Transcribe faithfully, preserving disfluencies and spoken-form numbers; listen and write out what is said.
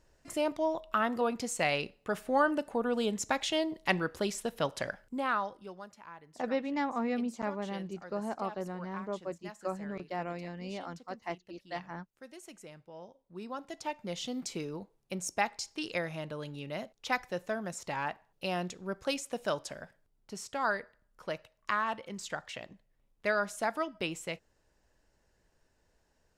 Example, I'm going to say, perform the quarterly inspection and replace the filter. Now, you'll want to add instructions. و ببینم آیا می توانم دیدگاه عاقلانه‌ام را با دیدگاه نوگرایانه آنها تطبیق دهم. For this example, we want the technician to inspect the air handling unit, check the thermostat, and replace the filter. To start, click Add Instruction. There are several basic